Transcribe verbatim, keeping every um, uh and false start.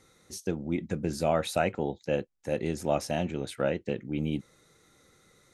It's the we, the bizarre cycle that that is Los Angeles, right? That we need